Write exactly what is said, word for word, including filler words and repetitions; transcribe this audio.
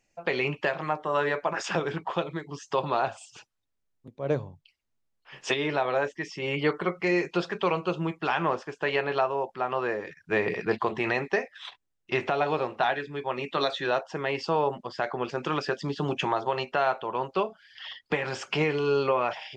pelea interna todavía para saber cuál me gustó más. Muy parejo. Sí, la verdad es que sí. Yo creo que, entonces que Toronto es muy plano, es que está ya en el lado plano de, de- del continente. Y está el lago de Ontario, es muy bonito. La ciudad se me hizo, o sea, como el centro de la ciudad se me hizo mucho más bonita a Toronto, pero es que lo,